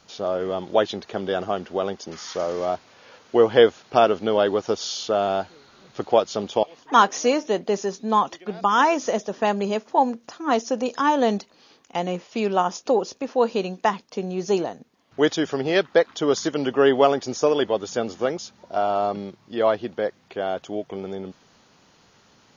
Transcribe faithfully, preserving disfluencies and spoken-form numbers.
so um, waiting to come down home to Wellington. So uh, we'll have part of Niue with us uh, for quite some time. Mark says that this is not goodbyes, as the family have formed ties to the island, and a few last thoughts before heading back to New Zealand. Where to from here? Back to a seven degree Wellington southerly by the sounds of things. Um, yeah, I head back uh, to Auckland and then